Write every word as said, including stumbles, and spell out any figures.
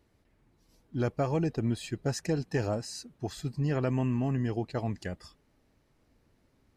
La parole est à Monsieur Pascal Terrasse, pour soutenir l'amendement numéro quarante-quatre.